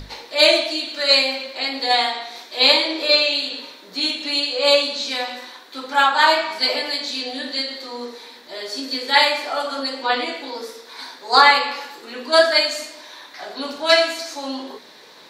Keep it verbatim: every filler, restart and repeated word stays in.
A T P and uh, N A D P H to provide the energy needed to uh, synthesize organic molecules like glucose, uh, glucose from